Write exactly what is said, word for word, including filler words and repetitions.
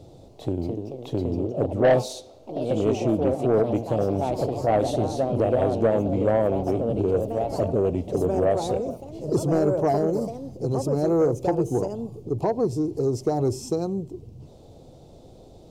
to, to address an issue before it becomes a crisis that has gone beyond the, the ability to address it. It's a matter of priority, and it's a matter of public will. The public has got to send